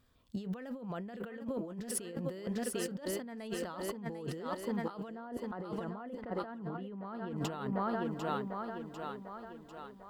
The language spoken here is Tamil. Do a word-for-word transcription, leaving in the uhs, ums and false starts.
இவ்வளவு மன்னர்களும் ஒன்று சேர்ந்து சுதர்சனனை தாக்கும்போது அவனால் அதை சமாளிக்கத்தான் முடியுமா என்றான் என்றான் என்றான்